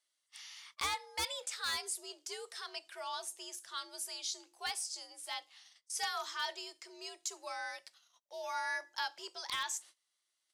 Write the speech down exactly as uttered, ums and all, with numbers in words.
And many times we do come across these conversation questions that, so how do you commute to work? Or uh, people ask,